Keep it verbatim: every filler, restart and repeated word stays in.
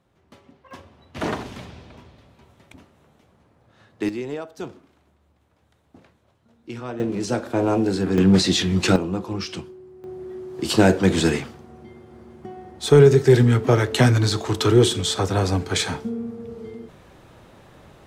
Dediğini yaptım. İhalenin Isaac Fernandez'e verilmesi için hünkârımla konuştum. İkna etmek üzereyim. Söylediklerimi yaparak kendinizi kurtarıyorsunuz Sadrazam Paşa.